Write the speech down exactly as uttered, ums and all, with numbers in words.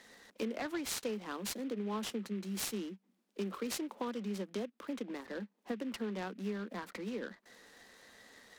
In every state house and in Washington, D C, increasing quantities of dead printed matter have been turned out year after year.